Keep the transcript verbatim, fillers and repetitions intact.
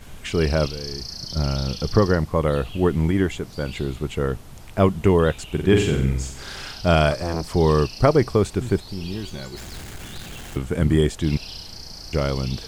actually have a uh, a program called our Wharton Leadership Ventures, which are outdoor expeditions, uh, and for probably close to fifteen years now, we have M B A students on Island